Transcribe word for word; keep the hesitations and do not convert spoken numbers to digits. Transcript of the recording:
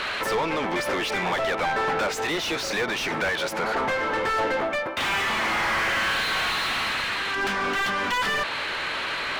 выставочным макетом. До встречи в следующих дайджестах.